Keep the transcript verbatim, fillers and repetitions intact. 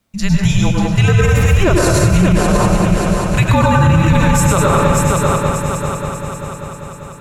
Gentino, nella periferia ricorda dell'intervista.